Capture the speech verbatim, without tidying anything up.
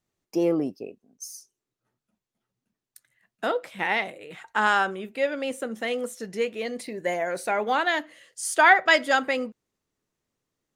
daily cadence. Okay. Um, you've given me some things to dig into there. So I want to start by jumping